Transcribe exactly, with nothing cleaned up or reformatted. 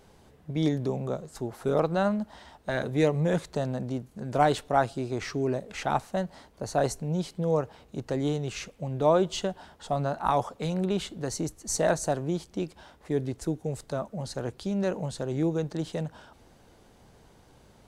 Bildung zu fördern. Wir möchten die dreisprachige Schule schaffen, das heißt nicht nur Italienisch und Deutsch, sondern auch Englisch. Das ist sehr, sehr wichtig für die Zukunft unserer Kinder, unserer Jugendlichen.